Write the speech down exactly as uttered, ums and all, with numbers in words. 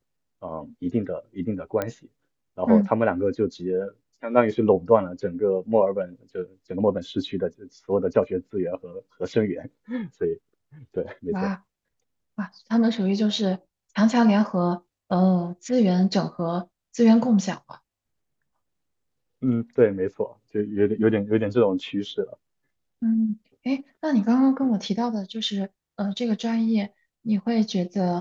嗯一定的一定的关系，然后他们两个就直接相当于是垄断了整个墨尔本就整个墨尔本市区的所有的教学资源和和生源，所以对，没错。哇哇，他们属于就是强强联合，呃，资源整合、资源共享啊。嗯，对，没错，就有点有点有点这种趋势了。嗯，哎，那你刚刚跟我提到的就是，呃，这个专业，你会觉得